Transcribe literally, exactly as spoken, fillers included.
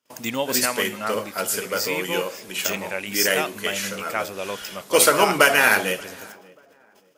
Di nuovo siamo in un ambito al serbatoio, diciamo, generalista, ma in ogni caso dall'ottima cosa non banale